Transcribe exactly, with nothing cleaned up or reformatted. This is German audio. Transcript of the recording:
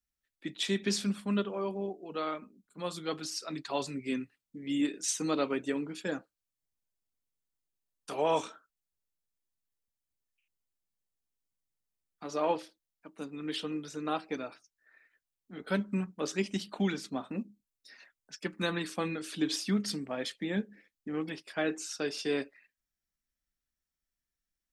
Budget bis fünfhundert Euro oder können wir sogar bis an die tausend gehen? Wie sind wir da bei dir ungefähr? Doch, pass auf. Ich habe da nämlich schon ein bisschen nachgedacht. Wir könnten was richtig Cooles machen. Es gibt nämlich von Philips Hue zum Beispiel die Möglichkeit, solche